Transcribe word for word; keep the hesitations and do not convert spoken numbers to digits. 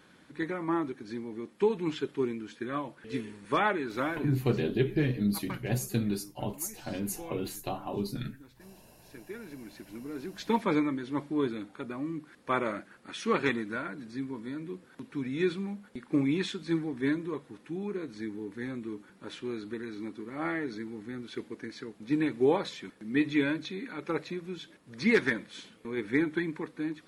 Porque Gramado que desenvolveu todo um setor industrial de várias áreas. Vor der Lippe im Südwesten des Ortsteils Holsterhausen. Centenas de municípios no Brasil que estão fazendo a mesma coisa, cada um para a sua realidade, desenvolvendo o turismo e com isso desenvolvendo a cultura, desenvolvendo as suas belezas naturais, desenvolvendo o seu potencial de negócio mediante atrativos de eventos. O evento é importante.